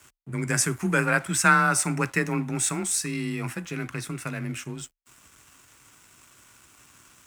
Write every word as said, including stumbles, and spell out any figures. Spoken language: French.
Donc d'un seul coup, bah, voilà, tout ça s'emboîtait dans le bon sens et en fait, j'ai l'impression de faire la même chose.